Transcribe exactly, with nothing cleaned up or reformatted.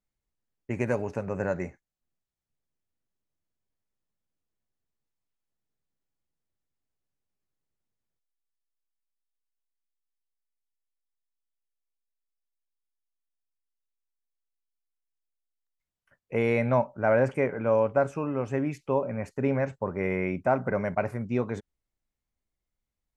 ¿Y qué te gusta entonces a ti? Eh, no, la verdad es que los Dark Souls los he visto en streamers porque y tal, pero me parecen, tío, que